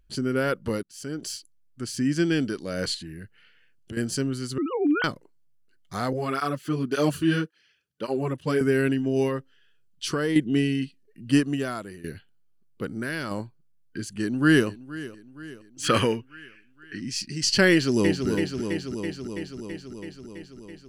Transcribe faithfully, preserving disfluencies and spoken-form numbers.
to that, but since the season ended last year, Ben Simmons has been out. I want out of Philadelphia. Don't want to play there anymore. Trade me. Get me out of here. But now it's getting real. Getting real. Getting real. Getting so real. He's, he's changed a little bit. He's a little bit. He's a little bit. He's a little bit. He's a little bit. He's a little bit.